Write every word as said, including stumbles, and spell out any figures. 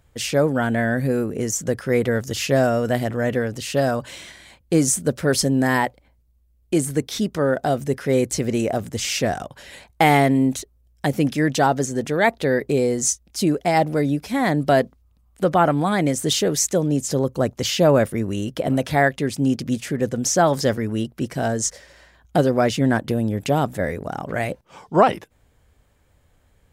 showrunner, who is the creator of the show, the head writer of the show, is the person that is the keeper of the creativity of the show. And I think your job as the director is to add where you can, but the bottom line is the show still needs to look like the show every week, and the characters need to be true to themselves every week, because otherwise you're not doing your job very well, right? Right.